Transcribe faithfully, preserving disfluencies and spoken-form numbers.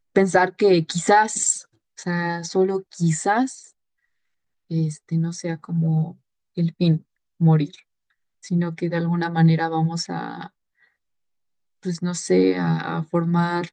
pensar que quizás, o sea, solo quizás, este no sea como el fin, morir, sino que de alguna manera vamos a, pues no sé, a, a formar